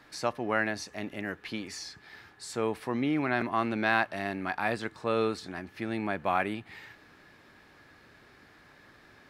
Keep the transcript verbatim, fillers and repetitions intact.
self-awareness and inner peace. So for me, when I'm on the mat and my eyes are closed and I'm feeling my body,